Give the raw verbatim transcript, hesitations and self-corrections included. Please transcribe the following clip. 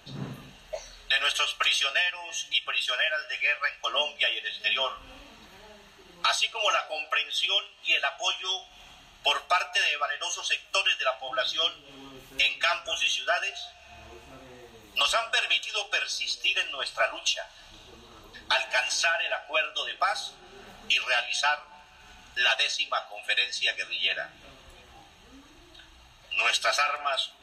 de nuestros prisioneros y prisioneras de guerra en Colombia y el exterior, así como la comprensión y el apoyo por parte de valerosos sectores de la población en campos y ciudades, nos han permitido persistir en nuestra lucha, alcanzar el acuerdo de paz y realizar la décima conferencia guerrillera. Nuestras armas